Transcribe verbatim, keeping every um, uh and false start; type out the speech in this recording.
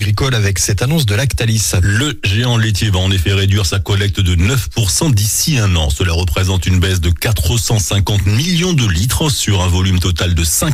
agricole avec cette annonce de Lactalis. Le géant laitier va en effet réduire sa collecte de neuf pour cent d'ici un an. Cela représente une baisse de quatre cent cinquante millions de litres sur un volume total de cinq